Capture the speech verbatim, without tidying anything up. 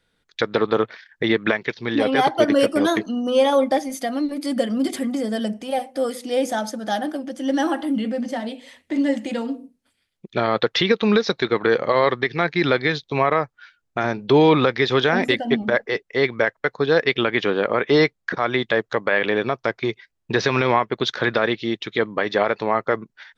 चादर उधर ये ब्लैंकेट्स मिल नहीं जाते हैं यार, तो कोई पर मेरे दिक्कत को नहीं ना, होती। मेरा उल्टा सिस्टम है, मुझे गर्मी तो ठंडी ज्यादा लगती है, तो इसलिए हिसाब से बताना, कभी पता चले मैं वहां ठंडी पे बेचारी पिघलती रहूं। आ, तो ठीक है, तुम ले सकते हो कपड़े, और देखना कि लगेज तुम्हारा आ, दो लगेज हो जाए, कम से एक कम एक हो। बैग ए, एक बैकपैक हो जाए, एक लगेज हो जाए, और एक खाली टाइप का बैग ले लेना, ताकि जैसे हमने वहां पे कुछ खरीदारी की, चूंकि अब भाई जा रहे हैं तो वहां का